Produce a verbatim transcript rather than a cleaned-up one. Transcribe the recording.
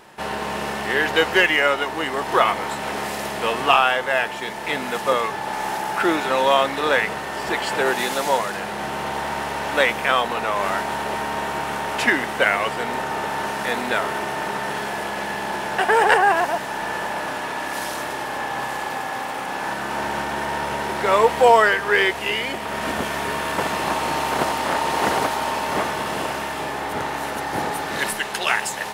Here's the video that we were promised. The live action in the boat, cruising along the lake, six thirty in the morning. Lake Almanor, two thousand nine. Go for it, Ricky. It's the classic.